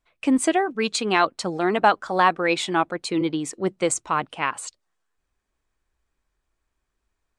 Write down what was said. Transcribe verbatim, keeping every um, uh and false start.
consider reaching out to learn about collaboration opportunities with this podcast.